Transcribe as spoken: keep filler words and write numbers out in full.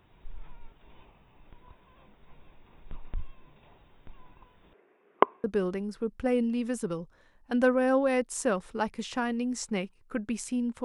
The buildings were plainly visible, and the railway itself, like a shining snake, could be seen for